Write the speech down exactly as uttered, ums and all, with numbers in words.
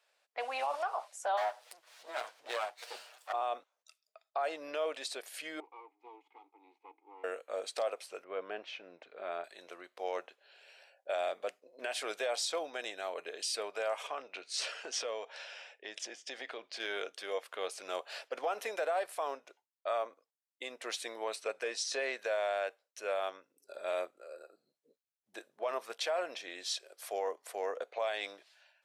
then we all know. So yeah, yeah. Um, I noticed a few of those companies that were uh, startups that were mentioned uh, in the report. Uh, but naturally, there are so many nowadays. So there are hundreds. So it's it's difficult to to of course to know. But one thing that I found um, interesting was that they say that um, uh, the, one of the challenges for for applying